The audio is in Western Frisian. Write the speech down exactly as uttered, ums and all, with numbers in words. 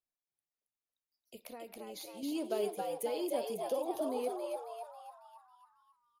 Ik krij griis hier by it idee dat dy dompeneer.